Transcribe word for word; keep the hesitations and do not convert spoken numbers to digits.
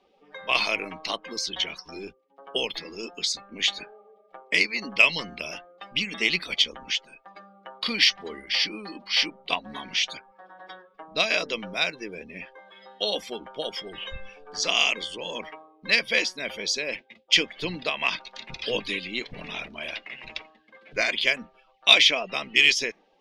Baharın tatlı sıcaklığı ortalığı ısıtmıştı. Evin damında bir delik açılmıştı. Kış boyu şıp şıp damlamıştı. Dayadım merdiveni, oful poful, zar zor, nefes nefese çıktım dama, o deliği onarmaya. Derken aşağıdan birisi